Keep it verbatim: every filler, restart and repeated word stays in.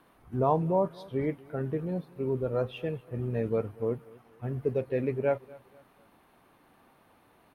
Lombard Street continues through the Russian Hill neighborhood and to the Telegraph.